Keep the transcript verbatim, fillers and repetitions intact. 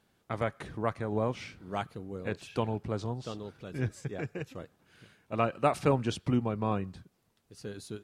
Avec Raquel Welch. Raquel Welch. It's Donald Pleasance. Donald Pleasance, yeah, that's right. And I, that film just blew my mind. It's a, it's a